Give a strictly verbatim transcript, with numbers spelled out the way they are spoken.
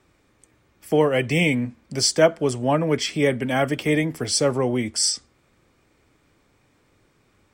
For Ading, the step was one which he had been advocating for several weeks.